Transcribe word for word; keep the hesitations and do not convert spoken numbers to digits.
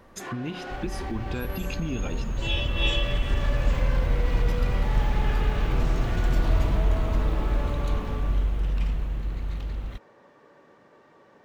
Nicht bis unter die Knie reichen.